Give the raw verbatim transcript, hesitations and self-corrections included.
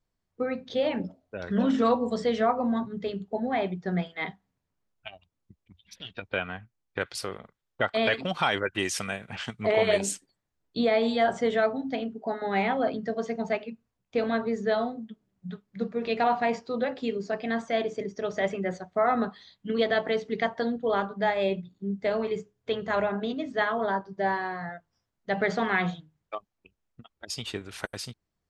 Porque no Certo. jogo você joga uma- um tempo como web também, né? É, bastante até, né? Que a pessoa fica até É, com raiva disso, né? No é, começo. e aí ela- você joga um tempo como ela, então você consegue ter uma visão do, do, do porquê que ela faz tudo aquilo. Só que na série, se eles trouxessem dessa forma, não ia dar pra explicar tanto o lado da Abby. Então eles tentaram amenizar o lado da, da personagem. Então, faz sentido, faz sentido.